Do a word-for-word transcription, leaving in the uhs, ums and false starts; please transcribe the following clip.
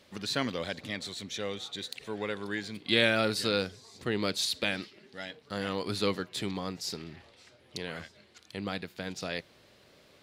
Over the summer, though, had to cancel some shows just for whatever reason? Yeah, I was uh, pretty much spent. Right. I know it was over two months, and, you know, right. in my defense, I